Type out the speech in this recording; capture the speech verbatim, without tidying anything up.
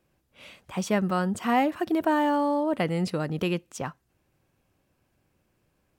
다시 한번 잘 확인해봐요 라는 조언이 되겠죠.